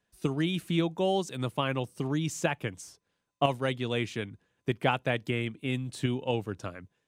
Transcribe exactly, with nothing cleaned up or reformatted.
three field goals in the final three seconds of regulation that got that game into overtime.